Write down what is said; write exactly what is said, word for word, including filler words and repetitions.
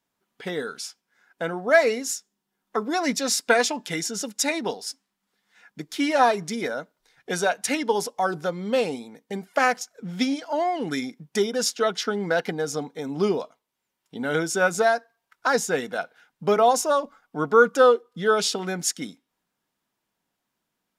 pairs. And arrays are really just special cases of tables. The key idea is that tables are the main, in fact, the only data structuring mechanism in Lua. You know who says that? I say that. But also Roberto Yerushalimsky.